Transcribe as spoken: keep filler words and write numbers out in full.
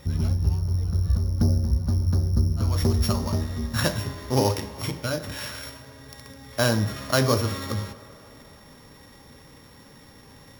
was with someone walking, right? And I got a, a